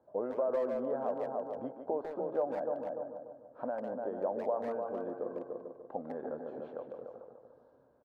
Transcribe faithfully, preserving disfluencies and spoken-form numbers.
올바로 이해하고 믿고 순종하여 하나님께 영광을 돌리도록 복내려 주시옵소서.